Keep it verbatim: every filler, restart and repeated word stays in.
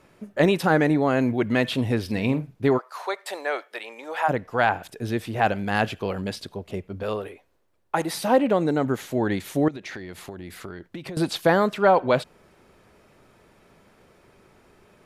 anytime anyone would mention his name, they were quick to note that he knew how to graft as if he had a magical or mystical capability. I decided on the number forty for the tree of forty fruit because it's found throughout West